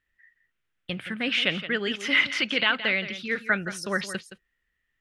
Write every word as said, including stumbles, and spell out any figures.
information, information really, really to, to get out there and to hear from the source of